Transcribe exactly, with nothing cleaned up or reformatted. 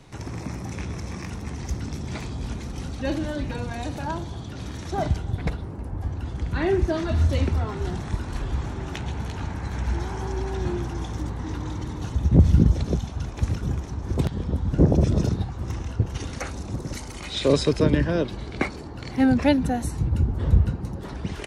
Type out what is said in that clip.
Doesn't really go very fast. I am so much safer on this. Show us what's on your head. I'm a princess.